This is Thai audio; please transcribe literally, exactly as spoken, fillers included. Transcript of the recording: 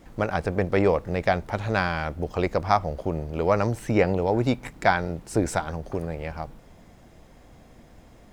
มันอาจจะเป็นประโยชน์ในการพัฒนาบุคลิกภาพของคุณหรือว่าน้ำเสียงหรือว่าวิธีการสื่อสารของคุณอะไรอย่างเงี้ยครับ